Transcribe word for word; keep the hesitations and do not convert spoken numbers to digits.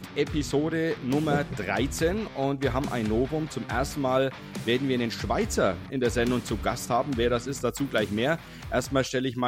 Episode Nummer dreizehn und wir haben ein Novum. Zum ersten Mal werden wir einen Schweizer in der Sendung zu Gast haben. Wer das ist, dazu gleich mehr. Erstmal stelle ich mal